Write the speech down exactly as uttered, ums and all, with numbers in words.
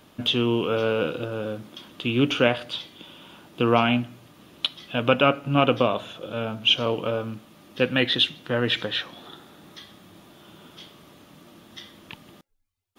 to uh, uh, to Utrecht, the Rhine, uh, but not, not above. Um, so um, that makes it very special.